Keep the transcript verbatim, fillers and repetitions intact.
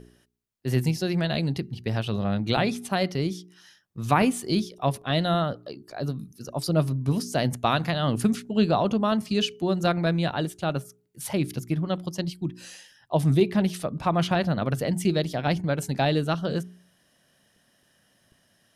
Ist jetzt nicht so, dass ich meinen eigenen Tipp nicht beherrsche, sondern gleichzeitig weiß ich auf einer, also auf so einer Bewusstseinsbahn, keine Ahnung, fünfspurige Autobahn, vier Spuren sagen bei mir, alles klar, das ist safe, das geht hundertprozentig gut. Auf dem Weg kann ich ein paar Mal scheitern, aber das Endziel werde ich erreichen, weil das eine geile Sache ist.